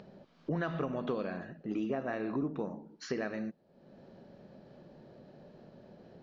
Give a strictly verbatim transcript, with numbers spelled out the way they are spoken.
Una promotora ligada al grupo se la vendió.